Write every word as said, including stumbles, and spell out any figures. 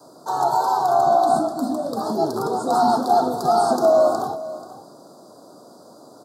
É isso aí, gente. Vocês fizeram